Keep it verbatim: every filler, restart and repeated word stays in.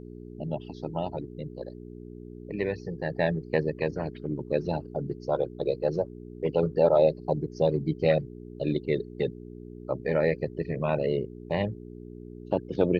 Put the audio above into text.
لما حصرناها واحد اتنين تلاته، اللي بس انت هتعمل كذا كذا، هتقول له كذا، هتحدد سعر الحاجه كذا. إيه طب انت ايه رايك احدد سعر دي كام؟ قال لي كده كده. طب ايه رايك اتفق معاه على ايه؟ فاهم؟ خدت خبره